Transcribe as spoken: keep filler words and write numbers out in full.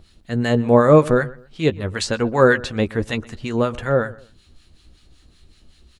And then, moreover, he had never said a word to make her think that he loved her.